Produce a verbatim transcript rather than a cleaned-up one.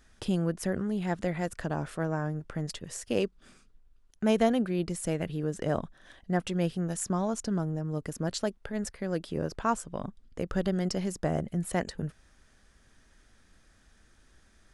king would certainly have their heads cut off for allowing the prince to escape. They then agreed to say that he was ill, and after making the smallest among them look as much like Prince Curlicue as possible, they put him into his bed and sent to inform